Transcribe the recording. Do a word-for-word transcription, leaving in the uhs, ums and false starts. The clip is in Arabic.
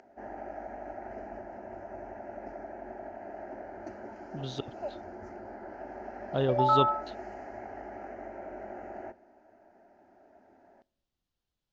بالظبط. ايوه بالظبط.